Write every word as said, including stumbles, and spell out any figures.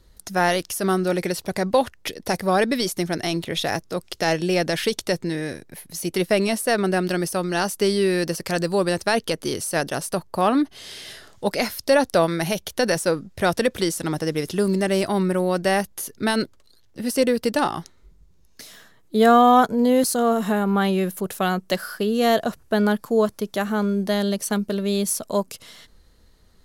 Ett verk som man då lyckades plocka bort tack vare bevisning från Encrochat och där ledarskiktet nu sitter i fängelse. Man dömde dem i somras. Det är ju det så kallade Vårbynätverket i södra Stockholm. Och efter att de häktade så pratade polisen om att det hade blivit lugnare i området. Men hur ser det ut idag? Ja, nu så hör man ju fortfarande att det sker öppen narkotikahandel exempelvis, och